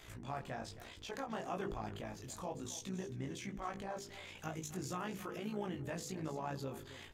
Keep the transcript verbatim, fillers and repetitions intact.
podcast. Check out my other podcast. It's called the Student Ministry Podcast. Uh, it's designed for anyone investing in the lives of